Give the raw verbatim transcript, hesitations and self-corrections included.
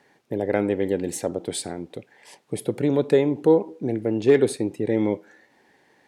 nella grande veglia del Sabato Santo. Questo primo tempo nel Vangelo sentiremo